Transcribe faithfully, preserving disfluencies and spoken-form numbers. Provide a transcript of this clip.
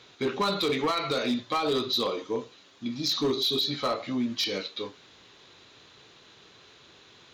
Per quanto riguarda il Paleozoico, il discorso si fa più incerto.